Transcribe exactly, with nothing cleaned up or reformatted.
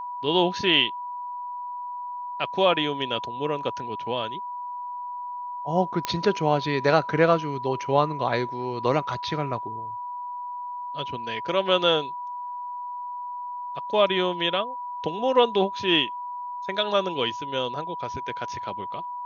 너도 혹시 아쿠아리움이나 동물원 같은 거 좋아하니? 어, 그 진짜 좋아하지. 내가 그래가지고 너 좋아하는 거 알고 너랑 같이 가려고. 아, 좋네. 그러면은 아쿠아리움이랑 동물원도 혹시 생각나는 거 있으면 한국 갔을 때 같이 가볼까?